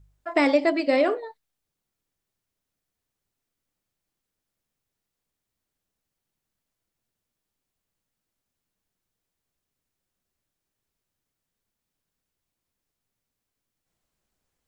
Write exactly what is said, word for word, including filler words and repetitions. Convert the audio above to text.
पहले कभी गए हो?